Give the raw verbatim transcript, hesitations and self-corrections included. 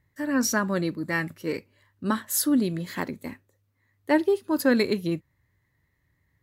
تر از زمانی بودند که محصولی می خریدند. در یک مطالعه